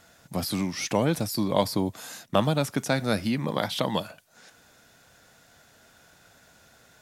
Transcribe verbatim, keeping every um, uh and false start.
Warst du stolz? Hast du auch so Mama das gezeigt und gesagt, hier Mama, schau mal.